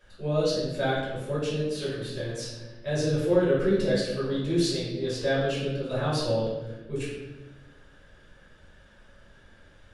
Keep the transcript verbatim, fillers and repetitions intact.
was, in fact, a fortunate circumstance, as it afforded a pretext for reducing the establishment of the household, which